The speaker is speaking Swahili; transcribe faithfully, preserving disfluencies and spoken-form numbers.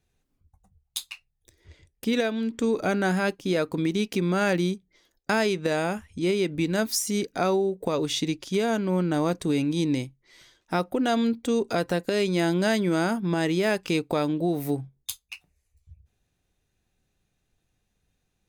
Kila mtu ana haki ya kumiliki mali, aidha yeye binafsi au kwa ushirikiano na watu wengine. Hakuna mtu atakayenyang'anywa mali yake kwa nguvu.